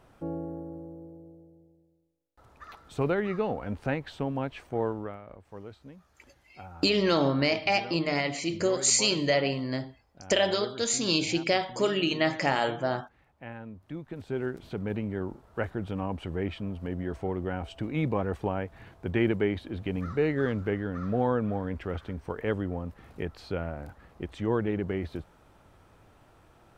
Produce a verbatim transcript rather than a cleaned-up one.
So there you go, and thanks so much for, uh, for listening. Il nome è in elfico Sindarin, tradotto significa collina calva. And do consider submitting your records and observations, maybe your photographs, to eButterfly. The database is getting bigger and bigger and more and more interesting for everyone. It's, uh, it's your database. It's